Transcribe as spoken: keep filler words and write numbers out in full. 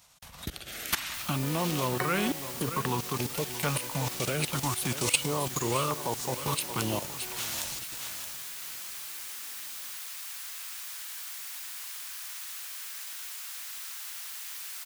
En nom del Rei i per l'autoritat que ens confereix la Constitució aprovada pel poble espanyol.